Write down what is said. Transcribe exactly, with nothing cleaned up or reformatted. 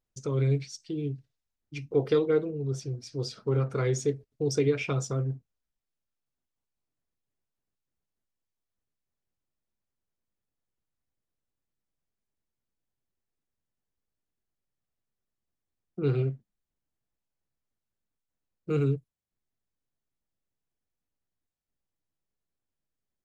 restaurantes que de qualquer lugar do mundo, assim, se você for atrás, você consegue achar, sabe? Uhum, uhum,